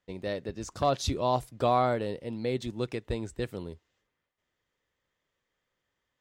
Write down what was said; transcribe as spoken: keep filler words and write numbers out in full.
that that just caught you off guard and, and made you look at things differently?